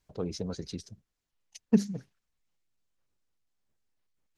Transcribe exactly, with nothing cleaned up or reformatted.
Actualicemos el chiste.